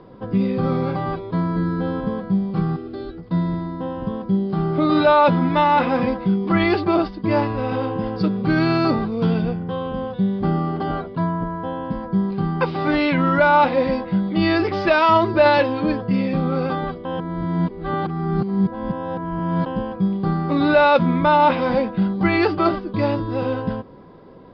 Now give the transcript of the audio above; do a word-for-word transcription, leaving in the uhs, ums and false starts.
You love my brings us together so good. I feel right, music sounds better with you. Love my brings us together.